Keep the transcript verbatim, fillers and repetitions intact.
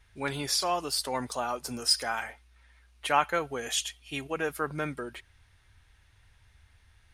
When he saw the storm clouds in the sky, Jaka wished he would have remembered